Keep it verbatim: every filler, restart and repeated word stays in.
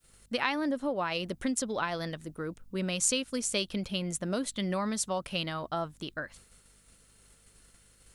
The island of Hawaii, the principal island of the group, we may safely say contains the most enormous volcano of the Earth.